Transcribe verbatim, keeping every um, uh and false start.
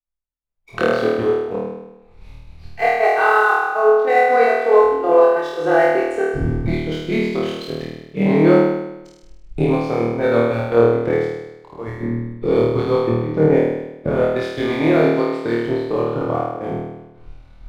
E, a u čemu je potpala naša zajednica? Isto, isto što se ti cijenio. Imao sam nedavno veliki tekst koji, koji dobije pitanje diskriminirali koristeći isto od Hrvata.